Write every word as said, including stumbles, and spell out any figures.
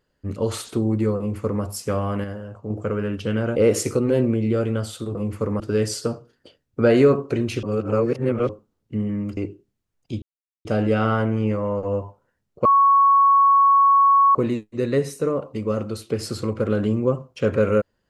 o studio, informazione, comunque robe del genere. E secondo me il migliore in assoluto in formato adesso. Vabbè, io principalmente mm, sì, italiani o qua- quelli dell'estero li guardo spesso solo per la lingua, cioè per